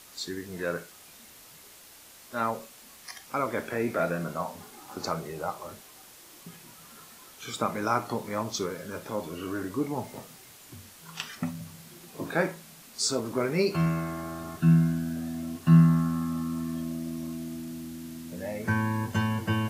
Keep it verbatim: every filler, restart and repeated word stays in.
See if we can get it. Now, I don't get paid by them or nothing for telling you that one. Just that my lad put me onto it and I thought it was a really good one. Okay, so we've got an E, an A,